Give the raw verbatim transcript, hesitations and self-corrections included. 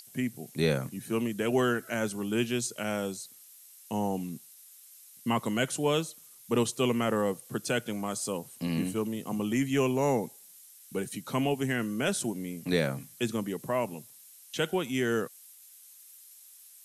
people. Yeah. You feel me? They weren't as religious as um, Malcolm X was, but it was still a matter of protecting myself. Mm-hmm. You feel me? I'm going to leave you alone. But if you come over here and mess with me, yeah, it's going to be a problem. Check what year